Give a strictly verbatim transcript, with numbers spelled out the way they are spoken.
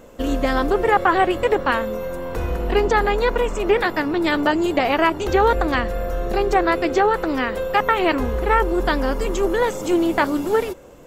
dalam beberapa hari ke depan. Rencananya Presiden akan menyambangi daerah di Jawa Tengah. Rencana ke Jawa Tengah, kata Heru, Rabu tanggal tujuh belas Juni tahun dua ribu